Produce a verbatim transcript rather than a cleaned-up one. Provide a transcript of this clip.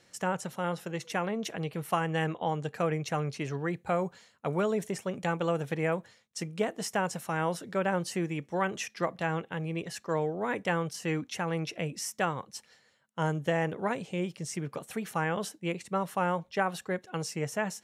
starter files for this challenge, and you can find them on the Coding Challenges repo. I will leave this link down below the video. To get the starter files, go down to the branch drop down and you need to scroll right down to Challenge eight Start. And then right here you can see we've got three files, the H T M L file, JavaScript and C S S.